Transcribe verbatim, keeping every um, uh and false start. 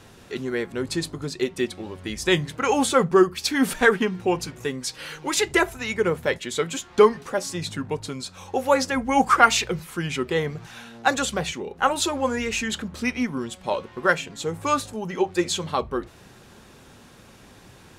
and you may have noticed because it did all of these things, but it also broke two very important things, which are definitely going to affect you, so just don't press these two buttons, otherwise they will crash and freeze your game, and just mess you up. And also one of the issues completely ruins part of the progression. So first of all, the update somehow broke